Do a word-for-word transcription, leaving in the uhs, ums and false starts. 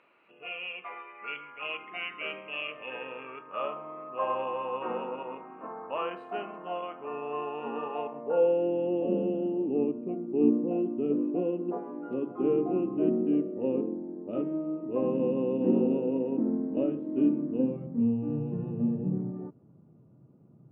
When God came in my heart and now my sins are gone, oh Lord took full possession, the devil did depart, and now my sins are gone.